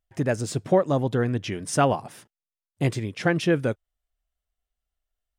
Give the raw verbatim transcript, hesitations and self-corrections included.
acted as a support level during the June sell-off. Antony Trenchev, the